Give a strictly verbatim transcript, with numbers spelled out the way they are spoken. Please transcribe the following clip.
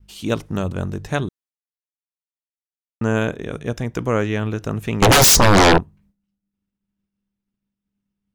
helt nödvändigt heller. Jag tänkte bara ge en liten finger